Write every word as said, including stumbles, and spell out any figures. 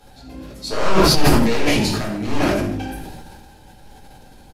So all this information is coming in.